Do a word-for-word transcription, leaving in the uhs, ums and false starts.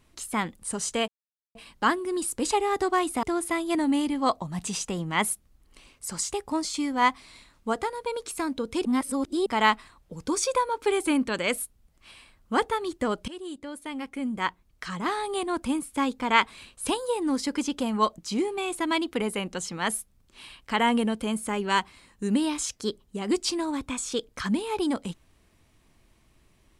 きさん、そして番組スペシャルアドバイザー伊藤さんへのメールをお待ちしています。そして今週は渡辺美樹さんとテリーがそういいからお年玉プレゼントです。ワタミとテリー伊藤さんが組んだ唐揚げの天才からせんえんのお食事券をじゅうめいさまにプレゼントします。唐揚げの天才は梅屋敷、矢口の私、亀有の駅